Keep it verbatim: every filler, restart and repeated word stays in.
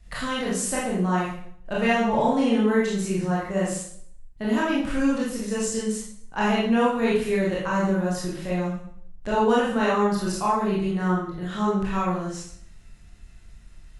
kind of second life, available only in emergencies like this, and having proved its existence, I had no great fear that either of us would fail, though one of my arms was already benumbed and hung powerless.